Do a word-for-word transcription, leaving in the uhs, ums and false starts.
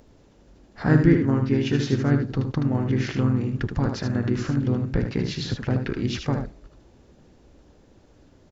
Hybrid mortgages divide the total mortgage loan into parts and a different loan package is applied to each part.